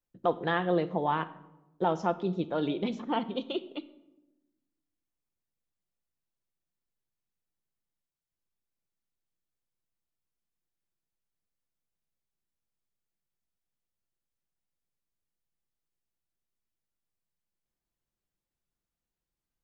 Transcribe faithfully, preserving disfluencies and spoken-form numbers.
ตบหน้ากันเลยเพราะว่าเราชอบกินฮิโตริในไทย